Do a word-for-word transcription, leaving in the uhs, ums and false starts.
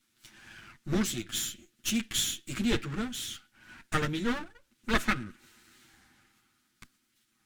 Músics, xics i criatures, a la millor la fan.